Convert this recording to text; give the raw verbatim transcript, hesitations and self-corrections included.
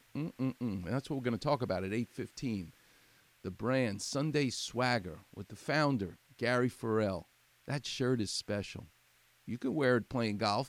Mm-mm-mm. That's what we're going to talk about at eight fifteen. The brand Sunday Swagger with the founder, Gary Farrell. That shirt is special. You can wear it playing golf,